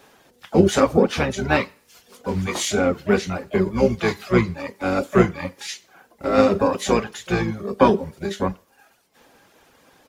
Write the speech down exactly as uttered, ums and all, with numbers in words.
Also, I've got to change the neck on this uh, resonator build. I normally do three neck, uh, through necks, uh, but I decided to do a bolt on for this one.